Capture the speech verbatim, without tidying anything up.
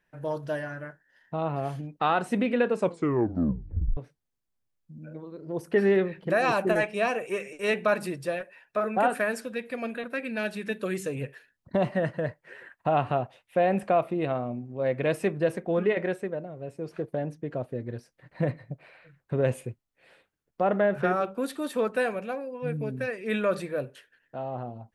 बहुत दया आ रहा है। हाँ हाँ, आरसीबी के लिए तो सबसे उसके लिए खिला दया उसके आता लिए। है कि यार ए, एक बार जीत जाए, पर उनके हाँ फैंस को देख के मन करता है कि ना जीते तो ही सही है। हाँ हाँ, फैंस काफी, हाँ वो एग्रेसिव, जैसे कोहली एग्रेसिव है ना, वैसे उसके फैंस भी काफी एग्रेसिव वैसे। पर मैं फिर हाँ, भी। कुछ कुछ होता है, मतलब वो एक होता हम्म, है इलॉजिकल। हाँ हाँ,